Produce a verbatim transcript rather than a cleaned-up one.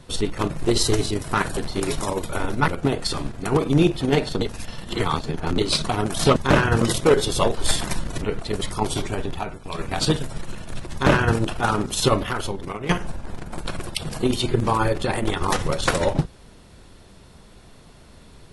This is in fact a tea of uh, maggot. Make some. Now what you need to make some um, is um, some um, spirits of salts, reductive concentrated hydrochloric acid, and um, some household ammonia. These you can buy at uh, any hardware store.